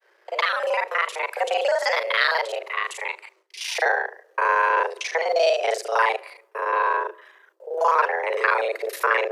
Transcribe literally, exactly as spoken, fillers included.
Down here, Patrick. Could you use an analogy, Patrick? Sure. Uh, Trinity is like uh, water and how you can find